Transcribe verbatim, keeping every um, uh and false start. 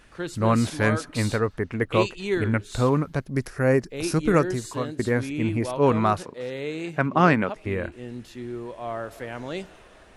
Nonsense, interrupted Lecoq in a tone that betrayed superlative confidence in his own muscles. Am I not here? Into our family.